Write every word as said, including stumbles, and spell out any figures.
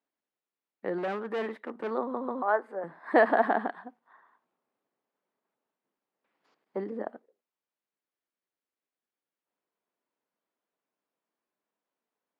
Eu lembro dele de cabelo rosa. Eles eram.